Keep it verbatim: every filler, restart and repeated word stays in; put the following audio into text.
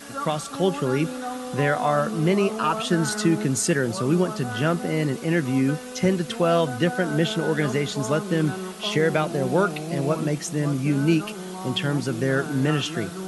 Cross-culturally, there are many options to consider. And so we want to jump in and interview ten to twelve different mission organizations, let them share about their work and what makes them unique in terms of their ministry.